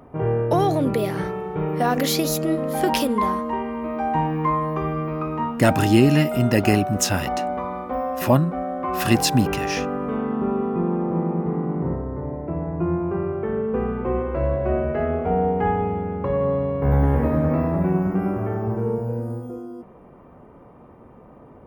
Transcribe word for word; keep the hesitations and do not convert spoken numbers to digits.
Ohrenbär. Hörgeschichten für Kinder. Gabriele in der gelben Zeit von Fritz Miekesch.